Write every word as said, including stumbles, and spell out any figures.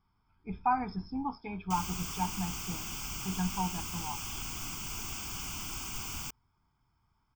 It fires a single-stage rocket with jackknife fins, which unfolds after launch.